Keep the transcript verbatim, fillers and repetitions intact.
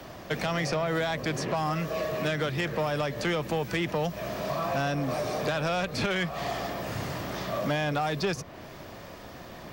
Coming, so I reacted, spun, and then I got hit by like three or four people, and that hurt too. Man, I just